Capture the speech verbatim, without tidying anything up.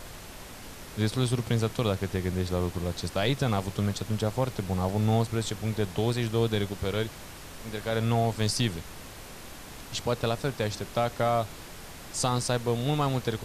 Destul de surprinzător dacă te gândești la lucrul acesta. Aitan a avut un meci atunci foarte bun. A avut nouăsprezece puncte, douăzeci și două de recuperări, dintre care nouă ofensive. Și poate la fel te aștepta ca Suns să aibă mult mai multe